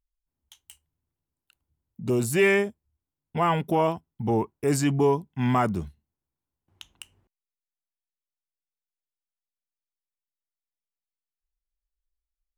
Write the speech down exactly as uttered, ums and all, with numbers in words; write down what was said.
Dozie Nwankwọ bụ ezigbo mmadụ.